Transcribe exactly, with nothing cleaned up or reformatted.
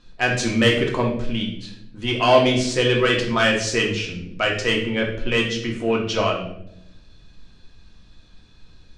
And to make it complete, the army celebrated my ascension by taking a pledge before John.